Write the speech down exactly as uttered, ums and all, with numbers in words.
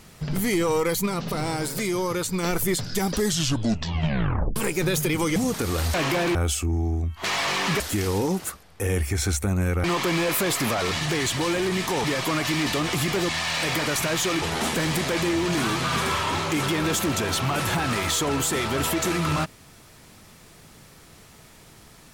Δύο ώρες να πας, δύο ώρες να έρθεις κι αν πέσεις σε μπούτ. Βρε και δεν στρίβω για Waterland. Αγκάρια σου. Και οπ, έρχεσαι στα νερά. Open Air Festival. Baseball ελληνικό. Διακόν ακινήτων. Γήπεδο. Εγκαταστάσεις όλη. πέμπτη πέντε Ιουλίου. Iggy and the Stooges. Mad Honey. Soul Savers featuring